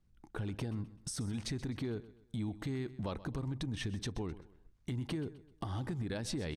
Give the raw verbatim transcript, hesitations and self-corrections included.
കളിക്കാൻ Sunil ഛേത്രിക്ക് U K work permit നിഷേധിച്ചപ്പോൾ എനിക്ക് ആകെ നിരാശയായി.